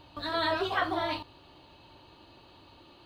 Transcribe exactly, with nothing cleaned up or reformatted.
พี่ทำให้